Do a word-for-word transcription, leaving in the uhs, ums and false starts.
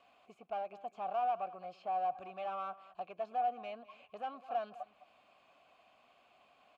participar d'aquesta xerrada per conèixer de primera mà aquest esdeveniment és en Francesc